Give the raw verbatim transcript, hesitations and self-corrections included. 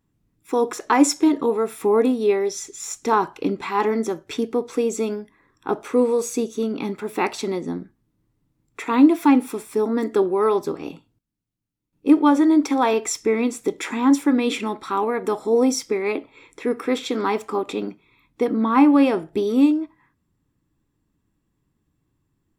Folks, I spent over forty years stuck in patterns of people-pleasing, approval-seeking, and perfectionism, trying to find fulfillment the world's way. It wasn't until I experienced the transformational power of the Holy Spirit through Christian life coaching that my way of being